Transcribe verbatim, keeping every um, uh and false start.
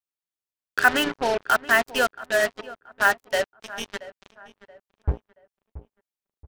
Coming home, a party of girls in past them.